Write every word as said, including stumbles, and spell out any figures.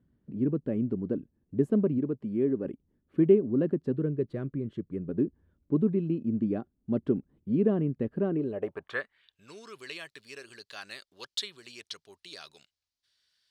இருபத்தி ஐந்து முதல் டிசம்பர் இருபத்தி ஏழு வரை ஃபிடே உலக சதுரங்க சாம்பியன்ஷிப் என்பது புதுடில்லி, இந்தியா மற்றும் ஈரானின் தெஹ்ரானில் நடைபெற்ற நூறு விளையாட்டு வீரர்களுக்கான ஒற்றை வெளியேற்ற போட்டி ஆகும்.